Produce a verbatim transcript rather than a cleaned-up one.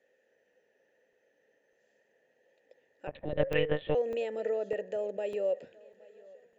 откуда произошел мем роберт долбоеб